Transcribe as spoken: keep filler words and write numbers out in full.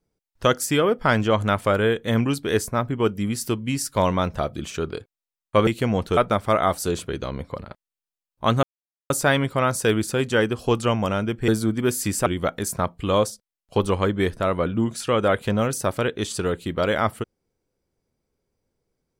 تاکسیاب پنجاه نفره امروز به اسنپی با دویست و بیست کارمند تبدیل شده و به یک موتور صد نفر افزایش پیدا می‌کنند. آنها سعی می‌کنند سرویس‌های جدید خود را مانند به زودی به سیصد و اسنپ پلاس، خودروهای بهتر و لوکس را در کنار سفر اشتراکی برای افراد